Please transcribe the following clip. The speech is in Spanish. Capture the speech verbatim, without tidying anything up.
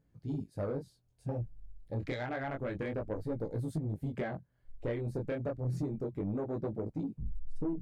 ti, ¿sabes? Sí. El que gana, gana con el treinta por ciento. Eso significa que hay un setenta por ciento que no votó por ti. Sí.